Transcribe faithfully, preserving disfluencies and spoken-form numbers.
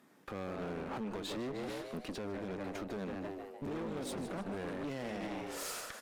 한 것이 기자회견의 주된 내용이었습니다. 네. 예.